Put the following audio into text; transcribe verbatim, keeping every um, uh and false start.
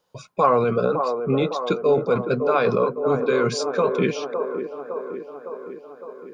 of Parliament need to open a dialogue with their Scottish